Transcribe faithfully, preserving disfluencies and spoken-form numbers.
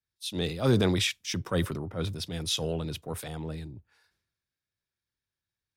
It's me. Other than we sh- should pray for the repose of this man's soul and his poor family. And